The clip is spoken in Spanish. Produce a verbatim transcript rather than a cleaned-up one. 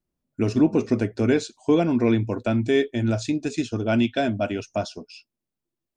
Los grupos protectores juegan un rol importante en la síntesis orgánica en varios pasos.